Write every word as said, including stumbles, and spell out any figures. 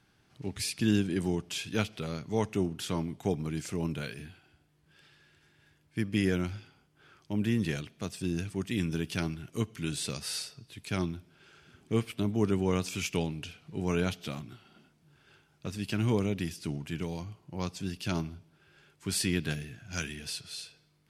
Och skriv i vårt hjärta vart ord som kommer ifrån dig. Vi ber om din hjälp, att vi, vårt inre kan upplysas. Att du kan öppna både vårt förstånd och våra hjärtan. Att vi kan höra ditt ord idag och att vi kan få se dig, Herre Jesus.